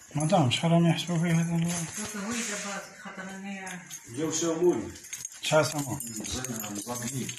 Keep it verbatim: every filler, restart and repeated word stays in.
مدام شو راهم يحسبوا في هذا الوقت؟ خاطر خاطر انا جو سمون شا سمون مظبطين